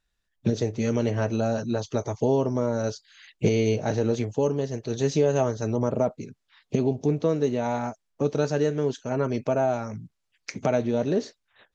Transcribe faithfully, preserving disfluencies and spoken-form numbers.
en el sentido de manejar la- las plataformas, eh, hacer los informes, entonces ibas avanzando más rápido. Llegó un punto donde ya otras áreas me buscaban a mí para, para ayudarles,